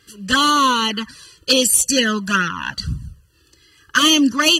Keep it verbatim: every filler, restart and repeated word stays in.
God is still God. I am grateful